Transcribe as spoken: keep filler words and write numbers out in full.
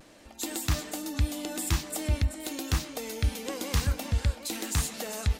Just let the music take you there. Just love.